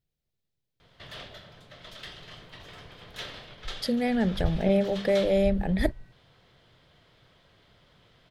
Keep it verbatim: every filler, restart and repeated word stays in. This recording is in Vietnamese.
Xứng đáng làm chồng em, ok em, ảnh thích.